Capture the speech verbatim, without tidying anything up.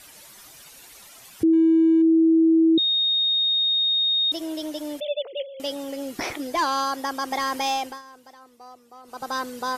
Ding ding ding ding ding ding dum dum bum bum bum bum bum bum bum bum bum.